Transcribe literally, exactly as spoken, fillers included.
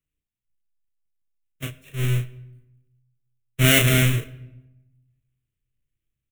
अच्छे